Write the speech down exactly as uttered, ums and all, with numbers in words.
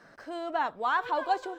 คือแบบว่าเขาก็ช่วย